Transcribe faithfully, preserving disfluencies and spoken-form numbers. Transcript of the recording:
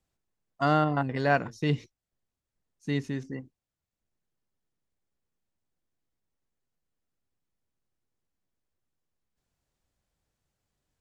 Ah, claro, sí, sí, sí, sí.